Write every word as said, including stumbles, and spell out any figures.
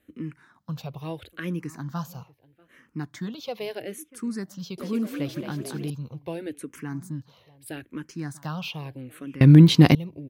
und verbraucht einiges an Wasser. Natürlicher wäre es, zusätzliche Grünflächen anzulegen und Bäume zu pflanzen, sagt Matthias Garschagen von der Münchner L M U.